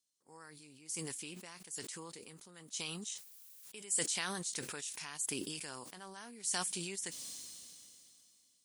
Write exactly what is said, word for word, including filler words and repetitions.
Or are you using the feedback as a tool to implement change? It is a challenge to push past the ego and allow yourself to use the